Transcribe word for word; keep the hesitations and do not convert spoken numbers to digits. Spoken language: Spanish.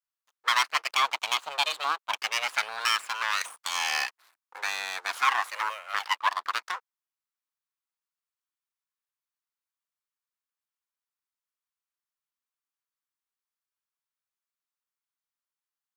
Me da que tengo que tener senderismo porque vives en una zona este, de, de cerro, si no me recuerdo, ¿correcto?